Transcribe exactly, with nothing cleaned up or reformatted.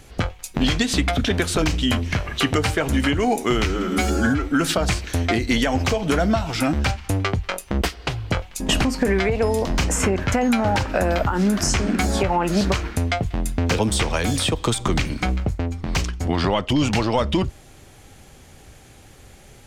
L'idée, c'est que toutes les personnes qui, qui peuvent faire du vélo euh, le, le fassent. Et il y a encore de la marge. Hein. Je pense que le vélo, c'est tellement euh, un outil qui rend libre. Jérôme Sorel sur Cause Commune. Bonjour à tous, bonjour à toutes.